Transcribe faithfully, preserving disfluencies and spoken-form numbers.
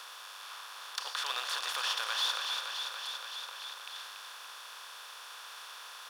Och från den trettioförsta versen.